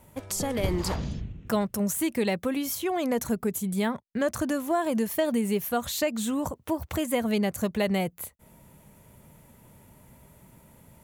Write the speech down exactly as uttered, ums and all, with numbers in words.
Challenge. Quand on sait que la pollution est notre quotidien, notre devoir est de faire des efforts chaque jour pour préserver notre planète.